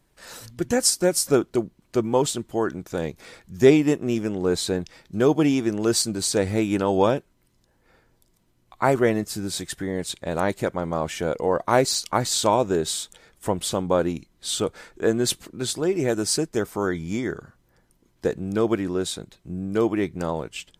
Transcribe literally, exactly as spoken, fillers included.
But that's that's the, the, the most important thing. They didn't even listen. Nobody even listened to say, hey, you know what? I ran into this experience and I kept my mouth shut, or I, I saw this from somebody. So, and this this lady had to sit there for a year that nobody listened, nobody acknowledged.